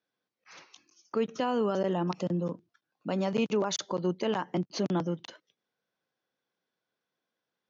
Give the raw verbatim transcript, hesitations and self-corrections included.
Koitadua dela ematen du, baina diru asko dutela entzuna dut.